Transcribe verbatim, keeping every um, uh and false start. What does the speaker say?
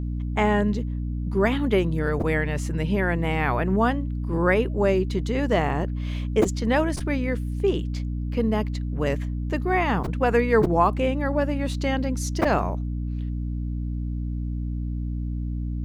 and grounding your awareness in the here and now. And one great way to do that is to notice where your feet connect with the ground, whether you're walking or whether you're standing still.